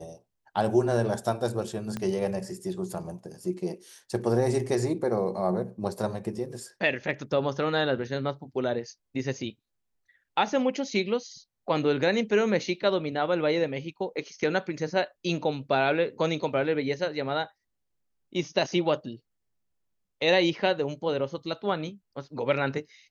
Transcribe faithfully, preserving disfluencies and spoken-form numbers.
eh, alguna de las tantas versiones que llegan a existir justamente. Así que se podría decir que sí, pero a ver, muéstrame qué tienes. Perfecto, te voy a mostrar una de las versiones más populares. Dice así. Hace muchos siglos, cuando el gran imperio mexica dominaba el Valle de México, existía una princesa incomparable, con incomparable belleza llamada Iztaccíhuatl. Era hija de un poderoso tlatoani, gobernante,